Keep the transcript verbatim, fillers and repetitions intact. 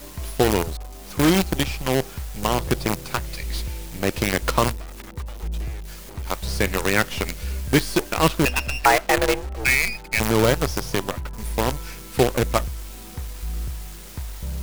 funnels, through traditional marketing tactics, making a content. You have to send your reaction. This actually by Emily in the way, this is where I come from, for a